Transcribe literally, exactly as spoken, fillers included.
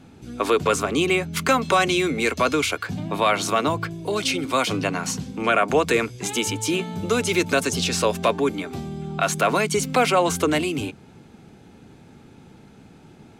Вы позвонили в компанию «Мир подушек». Ваш звонок очень важен для нас. Мы работаем с десяти до девятнадцати часов по будням. Оставайтесь, пожалуйста, на линии.